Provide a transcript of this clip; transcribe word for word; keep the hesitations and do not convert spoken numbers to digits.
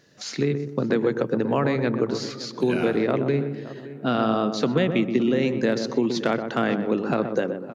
sleep when they wake up in the morning and go to s- school very early. Uh, so maybe delaying their school start time will help them.